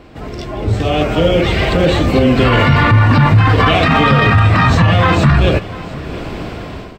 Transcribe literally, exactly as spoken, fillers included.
Side judge, Chris Glendale. The back judge, Silas Fifth.